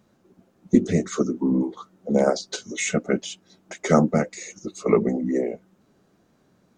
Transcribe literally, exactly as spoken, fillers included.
He paid for the wool and asked the shepherd to come back the following year.